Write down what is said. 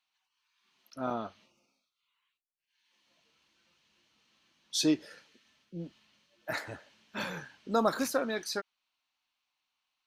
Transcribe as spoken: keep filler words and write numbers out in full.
Ah, sì. No, ma questa è la mia